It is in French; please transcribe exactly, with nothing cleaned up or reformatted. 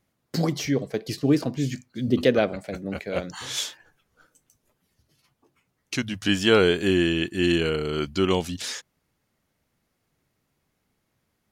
pourriture, en fait, qui se nourrissent en plus du, des cadavres, en fait. Donc, euh... que du plaisir et, et, et euh, de l'envie.